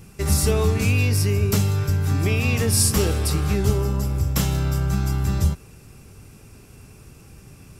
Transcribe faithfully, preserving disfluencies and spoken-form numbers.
It's so easy for me to slip to you.